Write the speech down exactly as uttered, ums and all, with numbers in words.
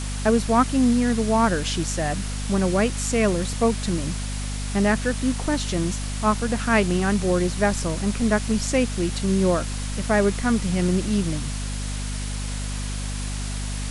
"I was walking near the water," she said, "when a white sailor spoke to me, and after a few questions offered to hide me on board his vessel and conduct me safely to New York if I would come to him in the evening."